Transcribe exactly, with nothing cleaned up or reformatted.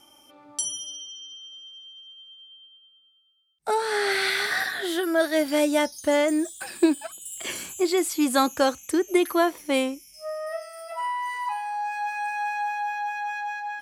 Oh, je me réveille à peine. Je suis encore toute décoiffée.